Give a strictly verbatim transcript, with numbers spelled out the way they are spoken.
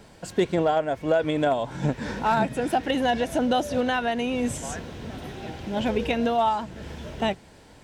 Speaking loud enough, let me know. A chcem sa priznať, že som dosť unavený z nášho víkendu a tak